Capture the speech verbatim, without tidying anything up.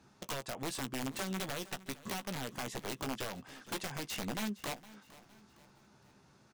個集會上邊將一位特別嘉賓係介紹俾公眾，佢就係前英國